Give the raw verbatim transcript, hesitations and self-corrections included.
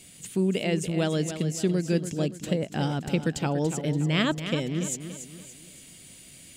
food as well as consumer goods like uh, paper towels and napkins.